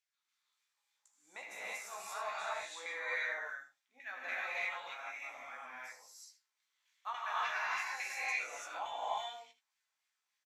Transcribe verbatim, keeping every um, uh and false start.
mix it so much where, you know, they don't get anything on my muscles. Oh, no, I say it's long.